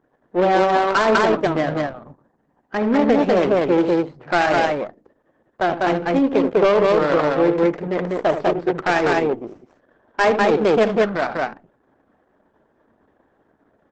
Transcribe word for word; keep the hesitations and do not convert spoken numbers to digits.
Well, I don't, I don't know. know. I never, I never had Case try it, but I, I think if Goldberg would commit such improprieties, I'd make him cry.